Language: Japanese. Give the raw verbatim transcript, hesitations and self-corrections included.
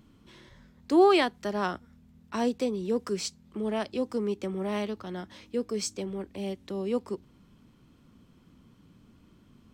どうやったら相手によくしもらよく見てもらえるかな、よくしてもえっとよく